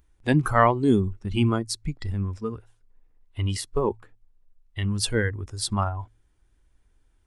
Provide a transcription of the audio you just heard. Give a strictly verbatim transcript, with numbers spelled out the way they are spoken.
Then Karl knew that he might speak to him of Lilith, and he spoke, and was heard with a smile.